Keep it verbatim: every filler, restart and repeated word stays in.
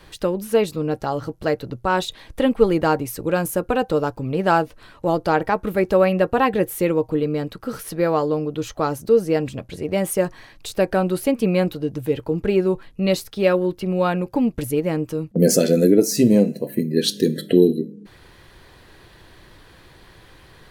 Estou o desejo de um Natal repleto de paz, tranquilidade e segurança para toda a comunidade. O autarca aproveitou ainda para agradecer o acolhimento que recebeu ao longo dos quase doze anos na presidência, destacando o sentimento de dever cumprido neste que é o último ano como presidente. A mensagem de agradecimento ao fim deste tempo todo